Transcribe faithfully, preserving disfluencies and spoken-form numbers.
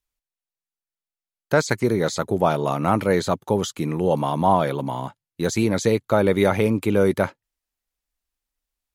Tässä kirjassa kuvaillaan Andrei Sapkovskin luomaa maailmaa ja siinä seikkailevia henkilöitä,